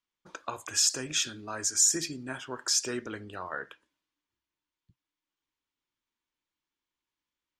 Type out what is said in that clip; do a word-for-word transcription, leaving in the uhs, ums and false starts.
North of the station lies a City network stabling yard.